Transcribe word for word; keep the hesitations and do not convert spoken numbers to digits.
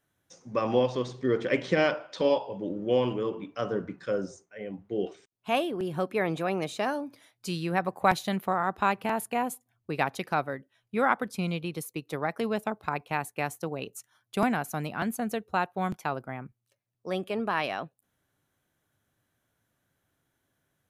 but I'm also spiritual. I can't talk about one without the other because I am both. Hey, we hope you're enjoying the show. Do you have a question for our podcast guest? We got you covered. Your opportunity to speak directly with our podcast guest awaits. Join us on the Uncensored Platform Telegram. Link in bio.